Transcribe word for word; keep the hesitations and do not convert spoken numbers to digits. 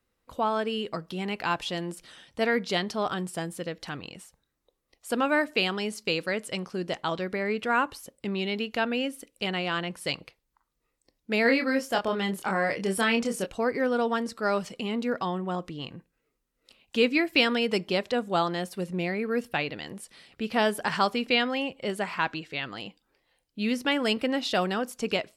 quality, organic options that are gentle on sensitive tummies. Some of our family's favorites include the elderberry drops, immunity gummies, and ionic zinc. Mary Ruth supplements are designed to support your little one's growth and your own well-being. Give your family the gift of wellness with Mary Ruth vitamins, because a healthy family is a happy family. Use my link in the show notes to get